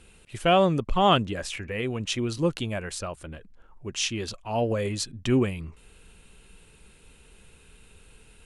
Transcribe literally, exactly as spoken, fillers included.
She fell in the pond yesterday when she was looking at herself in it, which she is always doing.